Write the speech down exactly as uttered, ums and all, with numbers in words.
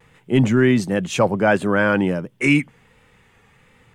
injuries and had to shuffle guys around. You have eight